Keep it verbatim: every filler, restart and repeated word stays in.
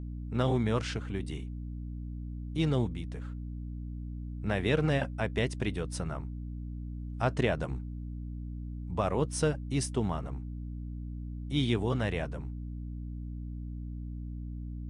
на умерших людей и на убитых. Наверное, опять придется нам отрядом бороться и с туманом, и его нарядом.